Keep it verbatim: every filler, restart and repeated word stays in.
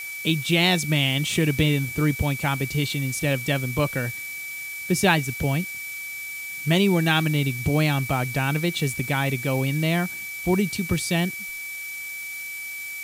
a Jazz man should have been in the three-point competition instead of Devin Booker. Besides the point, many were nominating Bojan Bogdanovic as the guy to go in there. forty-two percent